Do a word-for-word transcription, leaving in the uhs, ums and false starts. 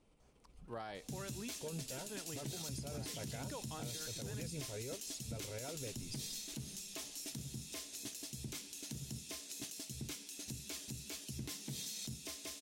Right. Or at least Conte va començar a destacar a les categories inferiors del Real Betis.